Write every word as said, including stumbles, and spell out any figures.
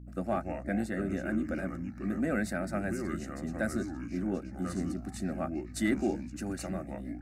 的话，感觉起来有点啊，你本来没没有人想要伤害自己的眼睛，但是你如果隐形眼镜不清的话，结果就会伤到你的眼睛。